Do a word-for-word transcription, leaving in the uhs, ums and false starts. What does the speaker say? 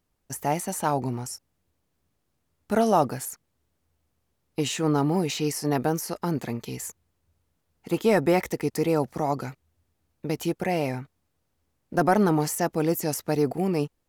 Teisės saugomos. Prologas. Iš šių namų išeisiu nebent su antrankiais. Reikėjo bėgti, kai turėjau progą. Bet ji praėjo. Dabar namuose policijos pareigūnai